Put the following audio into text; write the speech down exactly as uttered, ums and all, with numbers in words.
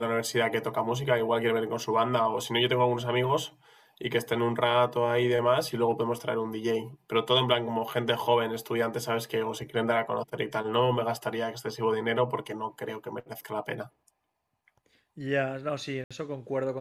la universidad que toca música, igual quiere venir con su banda, o si no, yo tengo algunos amigos y que estén un rato ahí y demás, y luego podemos traer un D J. Pero todo en plan como gente joven, estudiantes, ¿sabes? Que o se quieren dar a conocer y tal. No me gastaría excesivo dinero porque no creo que merezca la pena. Ya, no, sí, eso concuerdo